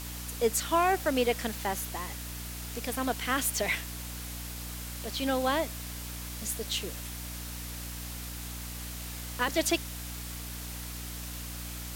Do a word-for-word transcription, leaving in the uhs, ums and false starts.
It's hard for me to confess that because I'm a pastor. But you know what? It's the truth. After taking